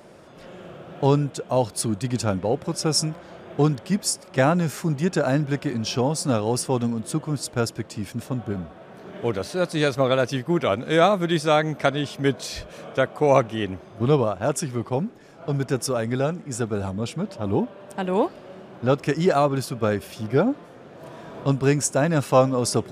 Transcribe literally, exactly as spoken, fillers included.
und auch zu digitalen Bauprozessen und gibst gerne fundierte Einblicke in Chancen, Herausforderungen und Zukunftsperspektiven von B I M. Oh, das hört sich erstmal relativ gut an. Ja, würde ich sagen, kann ich mit d'accord gehen. Wunderbar, herzlich willkommen und mit dazu eingeladen Isabel Hammerschmidt. Hallo. Hallo. Laut K I arbeitest du bei Figa und bringst deine Erfahrungen aus der